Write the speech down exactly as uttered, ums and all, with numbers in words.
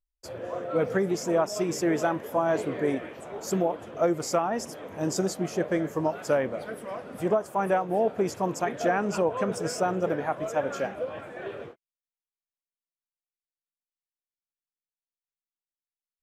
Where previously our C series amplifiers would be somewhat oversized, and so this will be shipping from October. If you'd like to find out more, please contact Jans or come to the stand and I'd be happy to have a chat.